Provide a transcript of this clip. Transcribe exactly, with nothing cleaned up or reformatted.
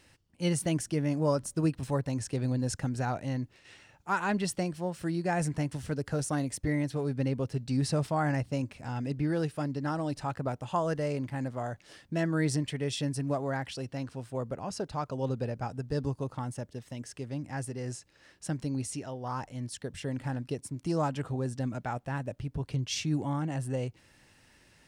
It is Thanksgiving. Well, it's the week before Thanksgiving when this comes out, and I'm just thankful for you guys. I'm thankful for the Coastline experience, what we've been able to do so far. And I think um, it'd be really fun to not only talk about the holiday and kind of our memories and traditions and what we're actually thankful for, but also talk a little bit about the biblical concept of Thanksgiving, as it is something we see a lot in Scripture, and kind of get some theological wisdom about that, that people can chew on as they